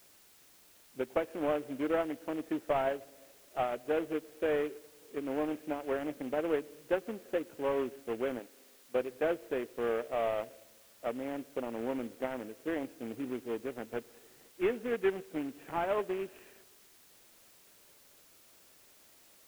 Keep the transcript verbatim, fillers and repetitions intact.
The question was, in Deuteronomy twenty-two five, uh, does it say in the woman to not wear anything? By the way, it doesn't say clothes for women, but it does say for uh, a man to put on a woman's garment. It's very interesting. The Hebrew's a little different. But is there a difference between childish